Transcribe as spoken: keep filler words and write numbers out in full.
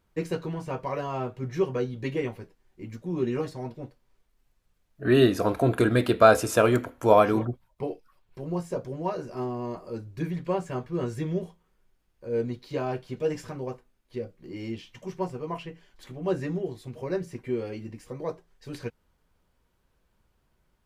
Dès que ça commence à parler un peu dur, bah il bégaye en fait. Et du coup, les gens ils s'en rendent compte. Oui, ils se rendent compte que le mec est pas assez sérieux pour pouvoir aller Tu au vois. bout. Pour, pour moi, c'est ça. Pour moi, un, euh, De Villepin, c'est un peu un Zemmour, euh, mais qui a qui est pas d'extrême droite. Qui a, et du coup, je pense que ça peut marcher. Parce que pour moi, Zemmour, son problème, c'est qu'il est d'extrême droite. Sinon, il serait